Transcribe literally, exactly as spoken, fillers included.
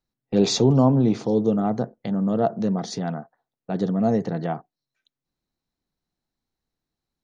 El seu nom li fou donat en honor de Marciana, la germana de Trajà.